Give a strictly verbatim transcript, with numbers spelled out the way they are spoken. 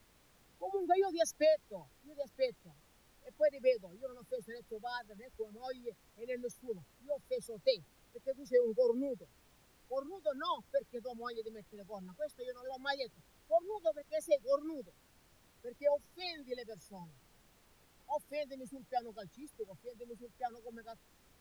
Comunque io vi aspetto, io vi aspetto. E poi ripeto, io non ho offeso né tuo padre, né tua moglie e né nessuno. Io ho offeso te, perché tu sei un cornuto. Cornuto no perché tua moglie ti mette le corna, questo io non l'ho mai detto. Cornuto perché sei cornuto, perché offendi le persone. Offendimi sul piano calcistico, offendimi sul piano come